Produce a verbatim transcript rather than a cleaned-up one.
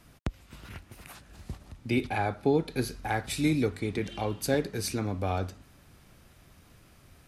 The airport is actually located outside Islamabad.